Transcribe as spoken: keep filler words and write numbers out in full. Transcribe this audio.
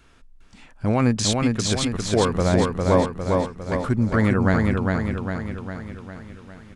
I wanted to speak of this before, but I, well, well, I couldn't bring it around.